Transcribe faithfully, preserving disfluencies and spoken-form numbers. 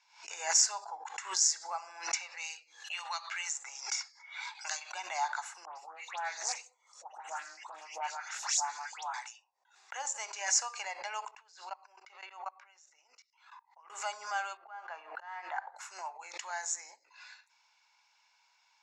eyasooka okutuuzibwa mu ntebe y'obwa pulezidenti nga Uganda yakafuna obwetwaze okuva mu mikono gy'abafuzi b'amatwale. Pulezidenti yasookera ddala okutuuzibwa ku ntebe y'obwa pulezidenti oluvannyuma lw'eggwanga Uganda okufuna obwetwaze